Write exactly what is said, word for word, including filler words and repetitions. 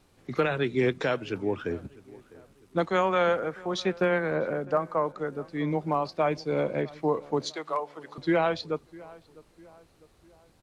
Ik wil eigenlijk de heer Kuipers het woord geven. Dank u wel, uh, voorzitter. Uh, dank ook uh, dat u nogmaals tijd uh, heeft voor, voor het stuk over de cultuurhuizen. Dat